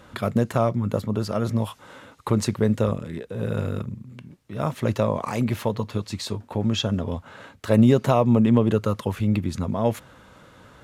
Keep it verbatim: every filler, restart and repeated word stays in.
gerade nicht haben und dass man das alles noch konsequenter, äh, ja, vielleicht auch eingefordert, hört sich so komisch an, aber trainiert haben und immer wieder darauf hingewiesen haben. Auf